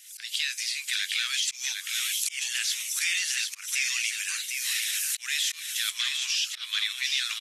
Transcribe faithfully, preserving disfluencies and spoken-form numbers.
Hay quienes dicen que la clave estuvo, la clave estuvo en las mujeres del Partido Liberal. Por eso llamamos a María Eugenia López.